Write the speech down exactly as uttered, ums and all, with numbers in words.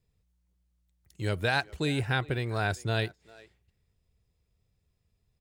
You have that plea happening last night.